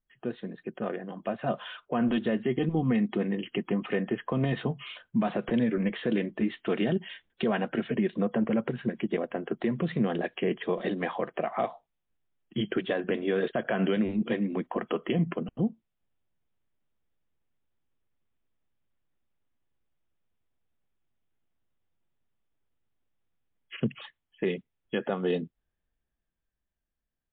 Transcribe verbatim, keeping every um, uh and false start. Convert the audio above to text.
situaciones que todavía no han pasado. Cuando ya llegue el momento en el que te enfrentes con eso, vas a tener un excelente historial que van a preferir no tanto a la persona que lleva tanto tiempo, sino a la que ha hecho el mejor trabajo. Y tú ya has venido destacando en, un, en muy corto tiempo, ¿no? Sí, yo también.